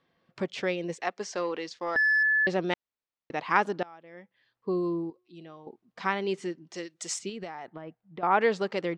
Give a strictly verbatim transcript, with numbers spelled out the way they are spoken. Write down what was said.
portray in this episode is for there's a man that has a daughter who, you know, kind of needs to, to to see that like daughters look at their